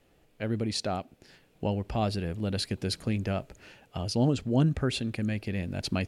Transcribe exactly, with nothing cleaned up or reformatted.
Everybody stop while we're positive. Let us get this cleaned up. Uh, as long as one person can make it in, that's my